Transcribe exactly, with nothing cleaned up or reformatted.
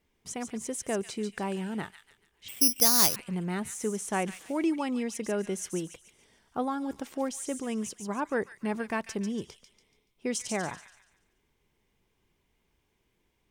San Francisco to Guyana. She died in a mass suicide forty-one years ago this week, along with the four siblings Robert never got to meet. Here's Tara.